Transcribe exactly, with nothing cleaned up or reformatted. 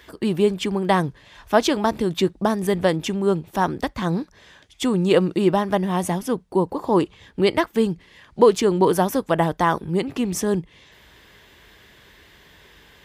Ủy viên Trung ương Đảng, Phó trưởng Ban Thường trực Ban Dân vận Trung ương Phạm Tất Thắng, Chủ nhiệm Ủy ban Văn hóa Giáo dục của Quốc hội Nguyễn Đắc Vinh, Bộ trưởng Bộ Giáo dục và Đào tạo Nguyễn Kim Sơn,